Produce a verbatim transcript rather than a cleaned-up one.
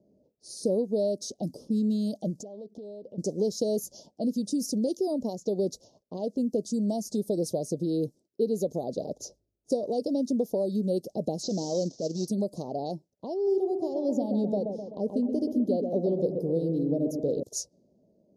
so rich and creamy and delicate and delicious. And if you choose to make your own pasta, which I think that you must do for this recipe, it is a project. So like I mentioned before, you make a bechamel instead of using ricotta. I will eat a ricotta lasagna, but I think that it can get a little bit grainy when it's baked.